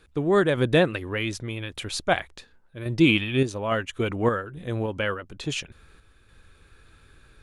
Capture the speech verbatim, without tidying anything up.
The word evidently raised me in its respect, and indeed it is a large good word and will bear repetition.